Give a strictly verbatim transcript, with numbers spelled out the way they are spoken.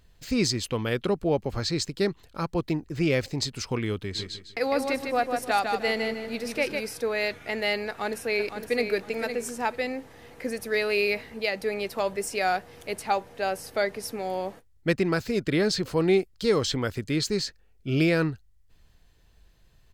Θύζει στο μέτρο που αποφασίστηκε από την διεύθυνση του σχολείου της. It was difficult at the start, but then you just get used to it, and then honestly, it's been a good thing that this has happened, because it's really, yeah, doing year twelve this year, it's helped us focus more. Με την μαθήτρια συμφωνεί και ο συμμαθητής της, Λίαν